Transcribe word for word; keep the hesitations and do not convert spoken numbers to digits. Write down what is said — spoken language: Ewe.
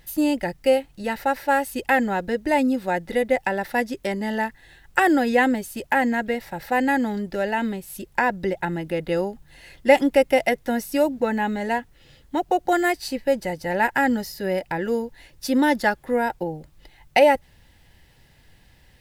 tie gake yafafa si anɔ abe blaenyi vɔ adre ɖe alafadzi ene la anɔ yame si ana be fafa nanɔ ŋdɔ la me si able ame geɖewo. Le ŋkeke etɔ̃ siwo gbɔna me la, mɔkpɔkpɔ na tsi ƒe dzadza la anɔ sue alo tsi madza kura o. Eya